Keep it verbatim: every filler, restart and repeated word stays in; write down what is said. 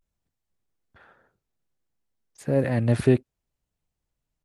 sir N F A